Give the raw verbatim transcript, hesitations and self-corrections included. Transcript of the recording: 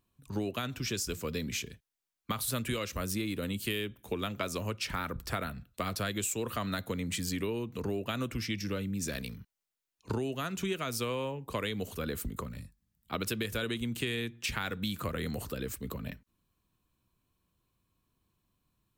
روغن توش استفاده میشه. مخصوصا توی آشپزی ایرانی که کلا غذاها چرب‌ترن و حتی اگه سرخ هم نکنیم چیزی رو، روغن رو توش یه جورایی میزنیم. روغن توی غذا کارهای مختلف میکنه. البته بهتره بگیم که چربی کارهای مختلف میکنه.